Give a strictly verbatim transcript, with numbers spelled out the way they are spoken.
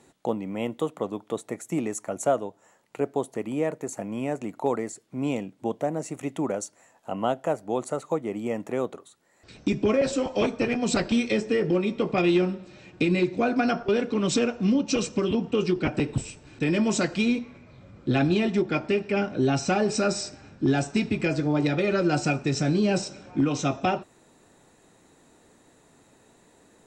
condimentos, productos textiles, calzado, repostería, artesanías, licores, miel, botanas y frituras, hamacas, bolsas, joyería, entre otros. Y por eso hoy tenemos aquí este bonito pabellón en el cual van a poder conocer muchos productos yucatecos. Tenemos aquí la miel yucateca, las salsas, las típicas de guayaberas, las artesanías, los zapatos.